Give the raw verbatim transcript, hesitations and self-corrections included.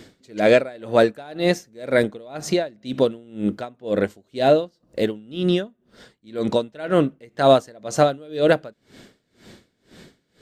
La guerra de los Balcanes, guerra en Croacia, el tipo en un campo de refugiados, era un niño, y lo encontraron, estaba, se la pasaba nueve horas...